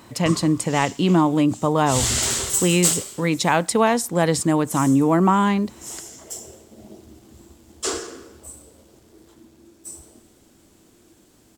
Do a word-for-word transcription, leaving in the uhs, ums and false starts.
attention to that email link below. Please reach out to us. Let us know what's on your mind.